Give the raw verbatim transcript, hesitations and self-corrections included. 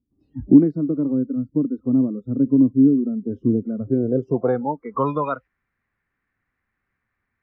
Un ex alto cargo de Transportes con Ábalos ha reconocido durante su declaración en el Supremo que Koldo García